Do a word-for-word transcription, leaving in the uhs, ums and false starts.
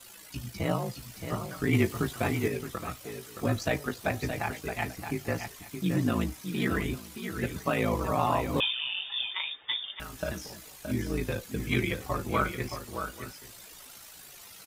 details from a creative perspective, from a website perspective, to actually execute this, even though in theory, the play overall looks simple. Usually the, the beauty of hard work is hard work.